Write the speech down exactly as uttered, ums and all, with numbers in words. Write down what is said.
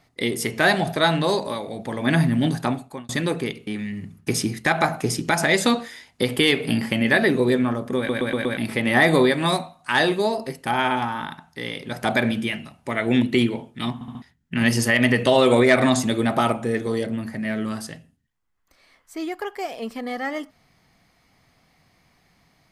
Eh, se está demostrando, o, o por lo menos en el mundo estamos conociendo que, em, que si está, pa- que si pasa eso, es que en general el gobierno lo aprueba. En general el gobierno algo está, eh, lo está permitiendo, por algún motivo, ¿no? No necesariamente todo el gobierno, sino que una parte del gobierno en general lo hace. Sí, yo creo que en general el